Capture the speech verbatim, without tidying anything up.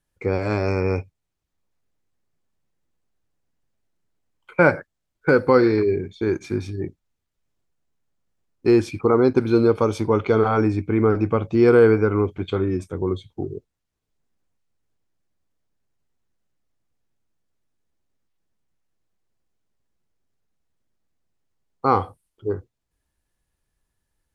che è- eh, eh, poi sì, sì, sì. E sicuramente bisogna farsi qualche analisi prima di partire e vedere uno specialista, quello sicuro. Ah, sì.